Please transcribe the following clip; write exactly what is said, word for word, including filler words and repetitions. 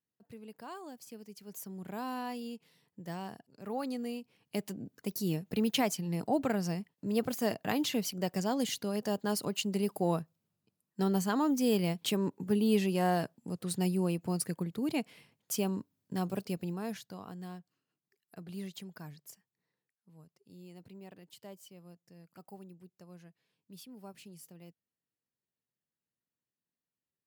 Привлекало все вот эти вот самураи, да, ронины. Это такие примечательные образы. Мне просто раньше всегда казалось, что это от нас очень далеко. Но на самом деле, чем ближе я вот узнаю о японской культуре, тем, наоборот, я понимаю, что она ближе, чем кажется. Вот. И, например, читать вот какого-нибудь того же Мисиму вообще не составляет